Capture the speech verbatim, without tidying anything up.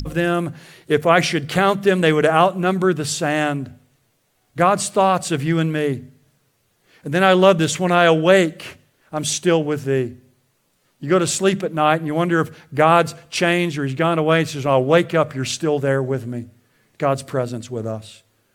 of them. If I should count them, they would outnumber the sand. God's thoughts of you and me. And then I love this. When I awake, I'm still with thee. You go to sleep at night and you wonder if God's changed or He's gone away. He says, I'll wake up, you're still there with me. God's presence with us.